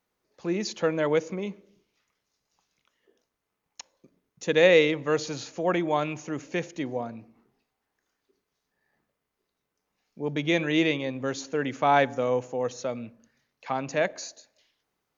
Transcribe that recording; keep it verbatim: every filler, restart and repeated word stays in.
Please turn there with me. Today, verses forty-one through fifty-one. We'll begin reading in verse thirty-five, though, for some context.